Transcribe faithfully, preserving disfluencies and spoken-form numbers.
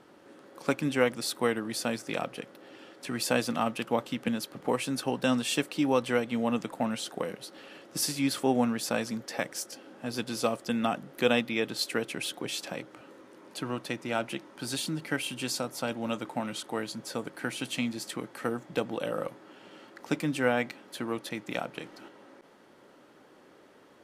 Click and drag the square to resize the object. To resize an object while keeping its proportions, hold down the Shift key while dragging one of the corner squares. This is useful when resizing text, as it is often not a good idea to stretch or squish type. To rotate the object, position the cursor just outside one of the corner squares until the cursor changes to a curved double arrow. Click and drag to rotate the object.